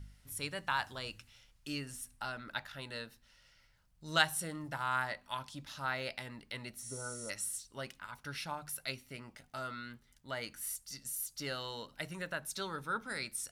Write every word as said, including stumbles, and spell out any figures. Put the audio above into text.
say that that like is um, a kind of lesson that Occupy and and its various like aftershocks, I think um like st- still I think that that still reverberates